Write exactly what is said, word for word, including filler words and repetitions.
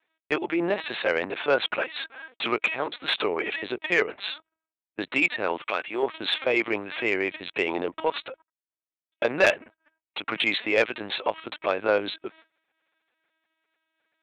it will be necessary in the first place to recount the story of his appearance, as detailed by the authors favouring the theory of his being an impostor, and then to produce the evidence offered by those of